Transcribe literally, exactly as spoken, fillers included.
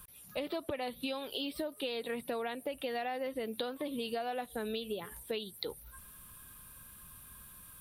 Esta operación hizo que el restaurante quedara desde entonces ligado a la familia Feito.